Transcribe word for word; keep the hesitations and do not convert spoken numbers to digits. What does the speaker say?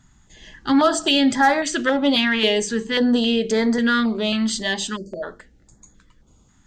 Almost the entire suburban area is within the Dandenong Range National Park.